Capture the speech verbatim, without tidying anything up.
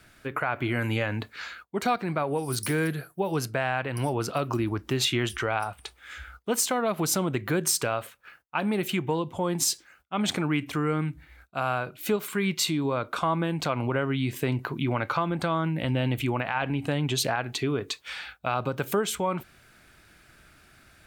a bit crappy here in the end. We're talking about what was good, what was bad, and what was ugly with this year's draft. Let's start off with some of the good stuff. I made a few bullet points. I'm just going to read through them. Uh, feel free to uh, comment on whatever you think you want to comment on, and then if you want to add anything, just add it to it. Uh, but the first one,